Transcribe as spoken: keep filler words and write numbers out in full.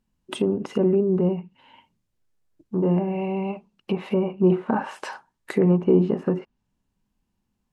d'une- c'est l'une des, des effets néfastes que l'intelligence artificielle